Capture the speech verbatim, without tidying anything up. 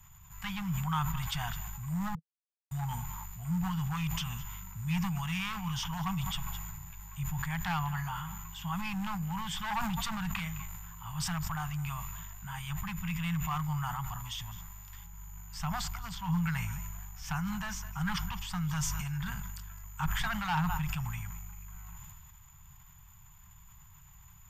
பத்தையும் மூணா பிரிச்சார். மூணு மூணு ஒன்பது போயிற்று. மீது ஒரே ஒரு ஸ்லோகம் மிச்சம். இப்போ கேட்டா அவங்களாம், சுவாமி இன்னும் ஒரு ஸ்லோகம் மிச்சம் இருக்கே, அவசரப்படாதீங்க, நான் எப்படி பிரிக்கிறேன்னு பார்க்கணுன்னாராம் பரமேஸ்வரன். சமஸ்கிருத ஸ்லோகங்களை சந்தஸ் அனுஷ்டுப் சந்தஸ் என்று அக்ஷரங்களாக பிரிக்க முடியும்.